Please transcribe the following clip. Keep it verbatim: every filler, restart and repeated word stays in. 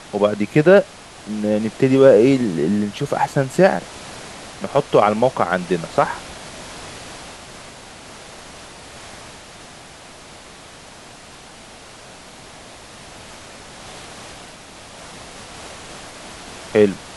وبعد كده ن- نبتدي بقى ايه اللي نشوف احسن سعر نحطه على الموقع عندنا، صح؟ حلو.